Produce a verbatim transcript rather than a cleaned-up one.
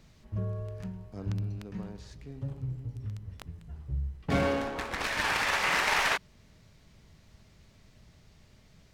under my skin.